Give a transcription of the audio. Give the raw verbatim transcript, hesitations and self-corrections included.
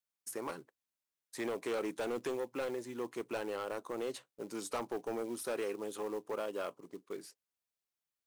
este man, sino que ahorita no tengo planes y lo que planeaba era con ella, entonces tampoco me gustaría irme solo por allá porque pues